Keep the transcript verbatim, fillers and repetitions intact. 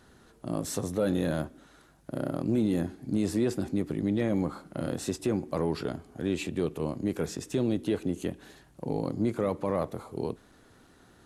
создания ныне неизвестных, неприменяемых систем оружия. Речь идет о микросистемной технике, о микроаппаратах. Вот.